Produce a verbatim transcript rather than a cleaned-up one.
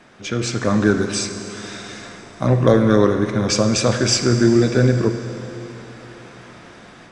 ჩემს გამგებელს. ანუ კლავი მეორე იქნება სამი სახის ბიბლიოტენი